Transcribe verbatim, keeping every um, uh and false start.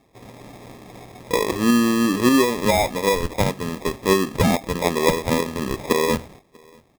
Uh, he, he ain't not the heavy company, because he's dropping on the way home from the store.